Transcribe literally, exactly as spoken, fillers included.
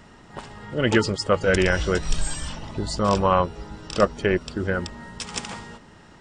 I'm gonna give some stuff to Eddie, actually. Give some uh, duct tape to him.